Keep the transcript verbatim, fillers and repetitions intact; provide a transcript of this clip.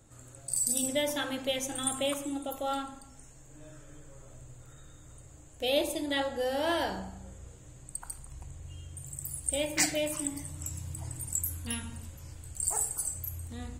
நீங்க தான் சாமி பேசணும். பேசுங்க பாப்பா, பேசுங்கடாவுக்கு, பேசுங்க பேசுங்க. ம் ம்